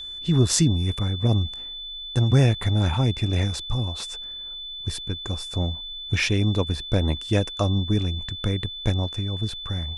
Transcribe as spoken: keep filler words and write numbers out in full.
"He will see me if I run. Then where can I hide till he has passed?" whispered Gaston, ashamed of his panic, yet unwilling to pay the penalty of his prank.